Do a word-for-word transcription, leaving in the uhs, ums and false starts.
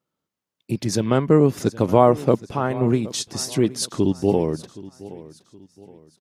It is a member of the Kawartha Pine Ridge District School Board.